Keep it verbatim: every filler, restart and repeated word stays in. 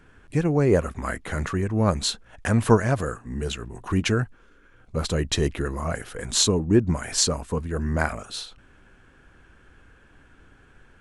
Get away out of my country at once, and forever, miserable creature, lest I take your life, and so rid myself of your malice."